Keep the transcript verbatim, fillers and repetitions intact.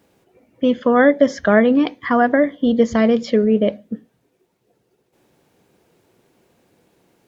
Before discarding it, however, he decided to read it.